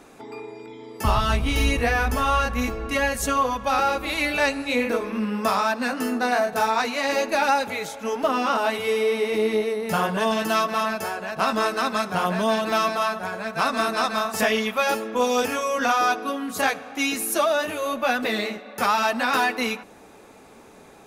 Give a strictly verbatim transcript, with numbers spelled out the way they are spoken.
ആയിരമാദിത്യ ശോഭ വിളങ്ങിടും ആനന്ദദായക വിഷ്ണുമായേ നമോ നമ നമ നമ നമോ നമ നമ നമ ശൈവ പൊരുളാകും ശക്തി സ്വരൂപമേ കാനാടി